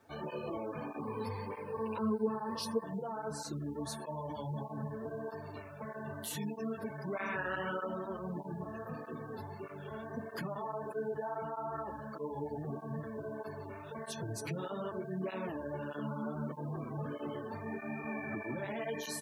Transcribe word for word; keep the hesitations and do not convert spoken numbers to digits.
I watch the blossoms fall to the ground, the carpet of gold turns coming down. Where'd you